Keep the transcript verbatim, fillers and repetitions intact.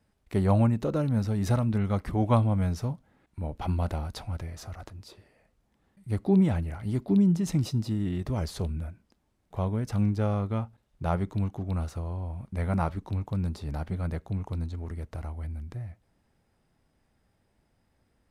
영원히 떠달면서 이 사람들과 교감하면서 뭐 밤마다 청와대에서라든지, 이게 꿈이 아니라, 이게 꿈인지 생신지도 알 수 없는, 과거에 장자가 나비 꿈을 꾸고 나서 내가 나비 꿈을 꿨는지 나비가 내 꿈을 꿨는지 모르겠다라고 했는데,